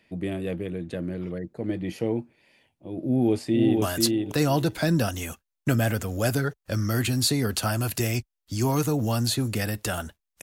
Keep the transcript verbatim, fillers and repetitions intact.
ou bien il y avait le Jamel White Comedy Show, ou aussi... aussi... They all depend on you. No matter the weather, emergency, or time of day, you're the ones who get it done.